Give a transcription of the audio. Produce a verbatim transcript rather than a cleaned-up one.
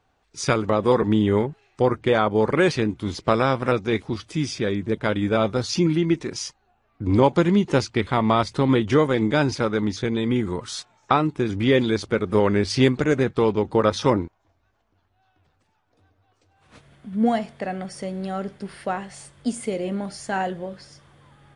Salvador mío, porque aborrecen tus palabras de justicia y de caridad sin límites. No permitas que jamás tome yo venganza de mis enemigos, antes bien les perdone siempre de todo corazón. Muéstranos, Señor, tu faz, y seremos salvos.